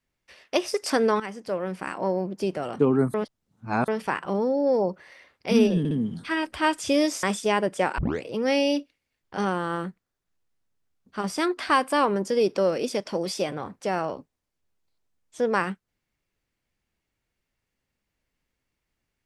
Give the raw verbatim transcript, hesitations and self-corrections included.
诶，是成龙还是周润发？我我不记得了。就润啊，周润发哦，诶，嗯，他他其实是马来西亚的骄傲诶，因为呃，好像他在我们这里都有一些头衔哦，叫是吗？